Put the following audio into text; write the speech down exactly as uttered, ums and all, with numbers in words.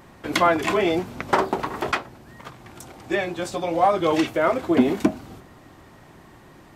and find the queen. Then just a little while ago we found the queen.